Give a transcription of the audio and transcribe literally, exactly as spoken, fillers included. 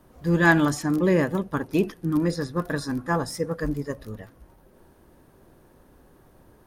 Durant l'assemblea del partit només es va presentar la seva candidatura.